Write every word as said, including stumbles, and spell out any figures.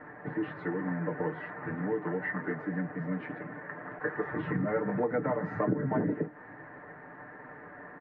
Пишет сегодня на допрос. Для него это, в общем-то, инцидент незначительный. Как вы слышали, наверное, благодарность самой Марии.